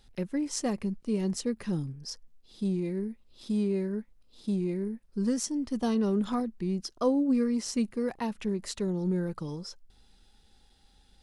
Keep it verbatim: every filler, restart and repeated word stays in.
Every second the answer comes. Hear, hear, hear. Listen to thine own heartbeats, O weary seeker after external miracles.